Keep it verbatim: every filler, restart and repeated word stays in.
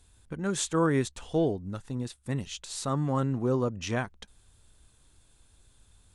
But no story is told, nothing is finished. Someone will object.